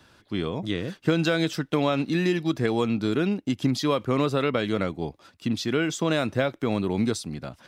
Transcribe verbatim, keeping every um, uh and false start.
고요. 예. 현장에 출동한 일일구 대원들은 이 김 씨와 변호사를 발견하고 김 씨를 손해안 대학병원으로 옮겼습니다.